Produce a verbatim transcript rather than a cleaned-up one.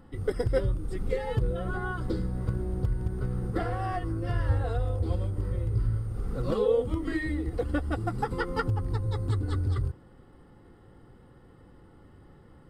Come together right now. All over me. All over me.